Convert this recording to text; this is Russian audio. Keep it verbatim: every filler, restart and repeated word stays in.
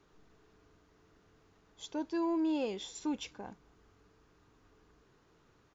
что ты умеешь сучка